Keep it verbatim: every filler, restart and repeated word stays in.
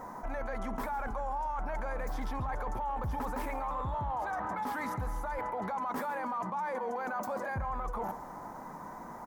Nigga, you gotta go hard, nigga. They treat you like a pawn, but you was a king all along. Streets disciple, got my gun and my Bible, and I put that on a career.